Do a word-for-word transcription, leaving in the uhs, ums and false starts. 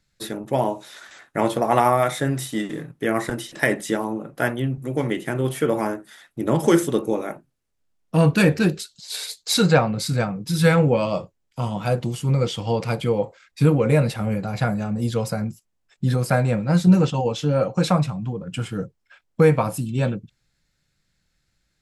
形状，然后去拉拉身体，别让身体太僵了。但您如果每天都去的话，你能恢复得过来。嗯，对对，是是这样的，是这样的。之前我啊、还读书那个时候，他就其实我练的强度也大，像你这样的一周三一周三练嘛。但是那个时候我是会上强度的，就是会把自己练的